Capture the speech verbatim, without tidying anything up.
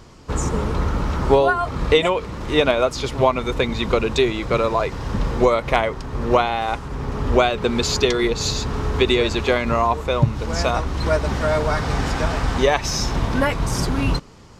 Well, well in all, you know, that's just one of the things you've got to do. You've got to like work out where where the mysterious videos of Jonah are filmed and where, the, where the prayer wagon's going. Yes. Next week.